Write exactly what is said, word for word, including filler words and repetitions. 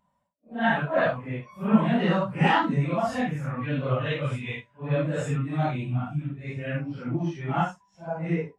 Claro, claro, porque fueron momentos de dos grandes, digo, más allá que se rompieron todos los récords y que obviamente va a ser un tema que imagino que debe generar mucho orgullo y demás. Eh,